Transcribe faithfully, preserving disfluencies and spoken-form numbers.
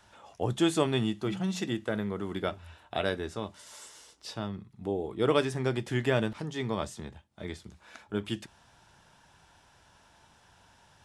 어쩔 수 없는 이 또 현실이 있다는 거를 우리가 알아야 돼서 참 뭐 여러 가지 생각이 들게 하는 한 주인 것 같습니다. 알겠습니다. 비트